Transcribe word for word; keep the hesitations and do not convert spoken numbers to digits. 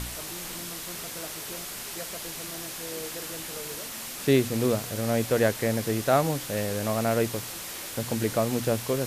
también teniendo en cuenta que la afición ya está pensando en ese derbi ante los dos. Sí, sin duda, era una victoria que necesitábamos, eh, de no ganar hoy pues nos complicamos muchas cosas.